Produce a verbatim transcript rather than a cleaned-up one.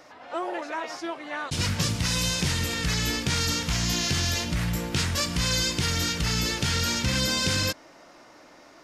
On lâche rien.